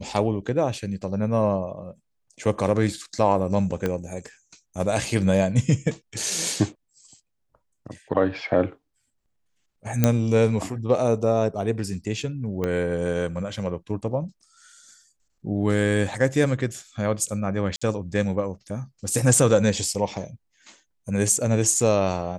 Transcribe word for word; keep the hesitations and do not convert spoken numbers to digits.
محول وكده عشان يطلع لنا شويه كهرباء يطلعوا على لمبه كده ولا حاجه، على اخرنا يعني. طب كويس، حلو. احنا المفروض بقى ده يبقى عليه برزنتيشن ومناقشه مع دكتور طبعا، وحاجات ياما كده هيقعد يسالنا عليه وهيشتغل قدامه بقى وبتاع، بس احنا لسه ما بدأناش الصراحه يعني. انا لسه انا لسه